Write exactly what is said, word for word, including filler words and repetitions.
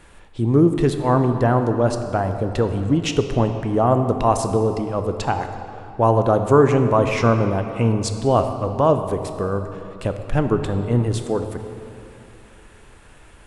He moved his army down the west bank until he reached a point beyond the possibility of attack, while a diversion by Sherman at Haines' Bluff above Vicksburg kept Pemberton in his fortifications.